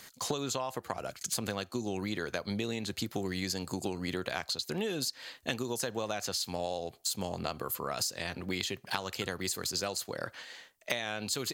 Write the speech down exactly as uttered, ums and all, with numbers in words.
close off a product, something like Google Reader, that millions of people were using Google Reader to access their news. And Google said, well, that's a small, small number for us, and we should allocate our resources elsewhere. And so it's